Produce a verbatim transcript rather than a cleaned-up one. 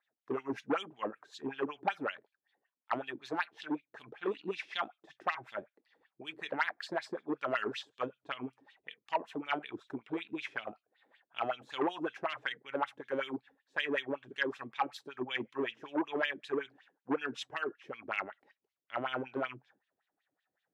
closed roadworks in Little Petherig, and it was actually completely shut to traffic. We could access it with the hearse, but um, apart from that, it was completely shut. Um, so all the traffic would have to go, say they wanted to go from Padstow to Way Bridge, all the way up to the Winard's Perch and back. And um,